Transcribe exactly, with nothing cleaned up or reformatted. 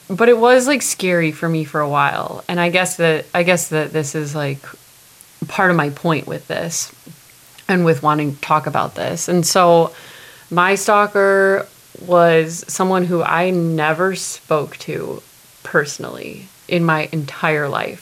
but it was like scary for me for a while. And I guess that, I guess that this is like part of my point with this and with wanting to talk about this. And so my stalker was someone who I never spoke to personally in my entire life.